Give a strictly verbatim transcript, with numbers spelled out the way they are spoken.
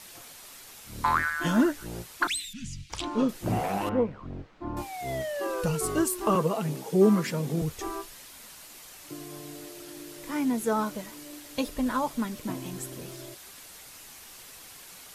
Hä? Das ist aber ein komischer Hut. Keine Sorge, ich bin auch manchmal ängstlich.